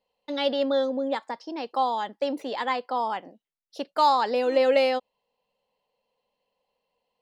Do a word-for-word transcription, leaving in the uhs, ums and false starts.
ยังไงดีมึงมึงอยากจัดที่ไหนก่อนธีมสีอะไรก่อนคิดก่อนเร็วเร็วเร็ว